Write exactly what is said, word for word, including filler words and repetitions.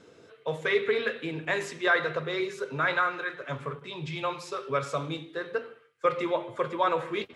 of April, in N C B I database, nine hundred fourteen genomes were submitted, forty-one of which